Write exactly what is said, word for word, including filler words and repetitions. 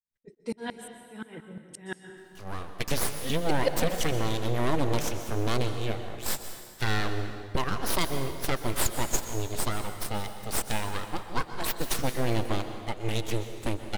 Because you were texting me and you were only missing for many years. Um, but all of a sudden, something switched and you decided to, to stay on. What, what was the triggering event that made you think that